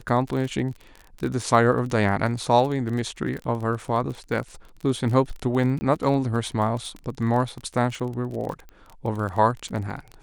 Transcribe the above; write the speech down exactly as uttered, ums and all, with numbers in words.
accomplishing the desire of Diana and solving the mystery of her father's death, Lucian hoped to win not only her smiles, but the more substantial reward of her heart and hand.